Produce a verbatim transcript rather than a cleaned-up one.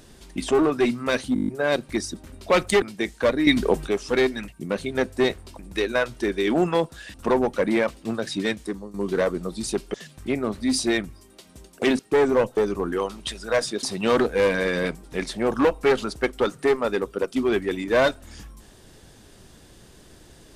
y solo de imaginar que se, cualquier de carril o que frenen, imagínate, delante de uno, provocaría un accidente muy muy grave, nos dice, y nos dice el Pedro, Pedro León. Muchas gracias, señor, eh, el señor López, respecto al tema del operativo de vialidad.